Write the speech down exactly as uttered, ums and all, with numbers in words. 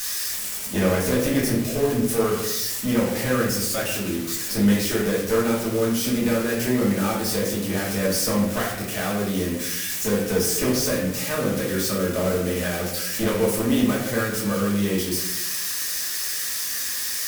You know, I, I think it's important for, you know, parents especially to make sure that they're not the ones shooting down that dream. I mean, obviously, I think you have to have some practicality and the, the skill set and talent that your son or daughter may have. You know, but for me, my parents from an early age just